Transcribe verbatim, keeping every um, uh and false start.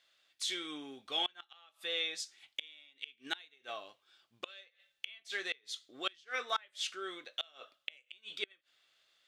to go in the office and ignite it all. But answer this. Was your life screwed up at any given